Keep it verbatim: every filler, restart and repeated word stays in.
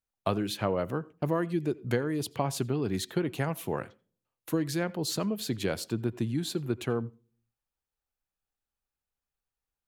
Others, however, have argued that various possibilities could account for it. For example, some have suggested that the use of the term